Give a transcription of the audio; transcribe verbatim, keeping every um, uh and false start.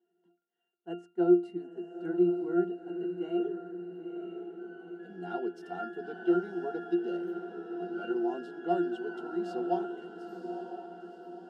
Let's go to the dirty word of the day. And now it's time for the dirty word of the day on Better Lawns and Gardens with Teresa Watkins.